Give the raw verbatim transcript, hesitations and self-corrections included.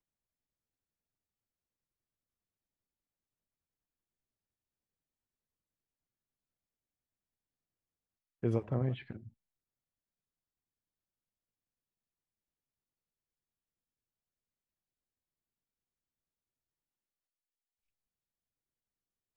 Exatamente, cara.